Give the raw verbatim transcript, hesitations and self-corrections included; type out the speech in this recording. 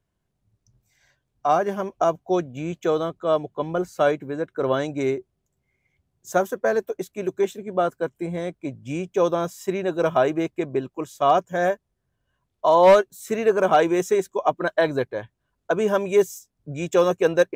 आज हम आपको जी चौदह का मुकम्मल साइट विज़िट करवाएँगे। सबसे पहले तो इसकी लोकेशन की बात करते हैं कि जी चौदह श्रीनगर हाईवे के बिल्कुल साथ है और श्रीनगर हाईवे से इसको अपना एग्ज़िट है। अभी हम ये जी चौदह के अंदर